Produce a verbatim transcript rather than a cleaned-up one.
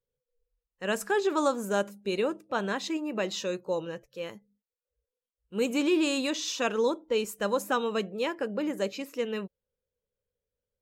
Расхаживала взад-вперед по нашей небольшой комнатке. Мы делили ее с Шарлоттой с того самого дня, как были зачислены в